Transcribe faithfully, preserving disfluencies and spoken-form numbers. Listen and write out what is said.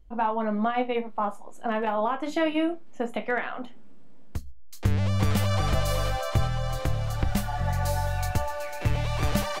about one of my favorite fossils, and I've got a lot to show you, so stick around.